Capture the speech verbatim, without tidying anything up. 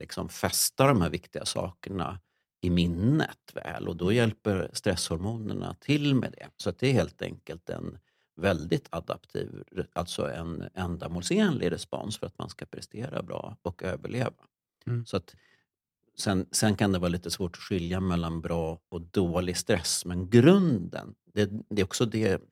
liksom fästa de här viktiga sakerna i minnet väl. Och då hjälper stresshormonerna till med det. Så att det är helt enkelt en väldigt adaptiv, alltså en ändamålsenlig respons för att man ska prestera bra och överleva. Mm. Så att sen, sen kan det vara lite svårt att skilja mellan bra och dålig stress. Men grunden, det, det är också det